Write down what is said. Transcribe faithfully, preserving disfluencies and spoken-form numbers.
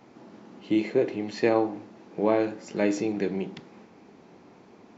he hurt himself while slicing the meat